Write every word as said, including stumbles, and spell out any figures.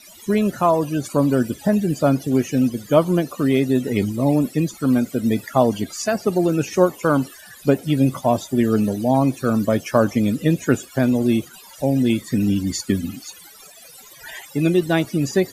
freeing colleges from their dependence on tuition, the government created a loan instrument that made college accessible in the short term, but even costlier in the long term by charging an interest penalty only to needy students. In the mid nineteen sixties,